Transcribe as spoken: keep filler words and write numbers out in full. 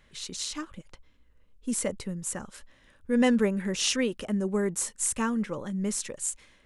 She shouted, he said to himself, remembering her shriek and the words scoundrel and mistress.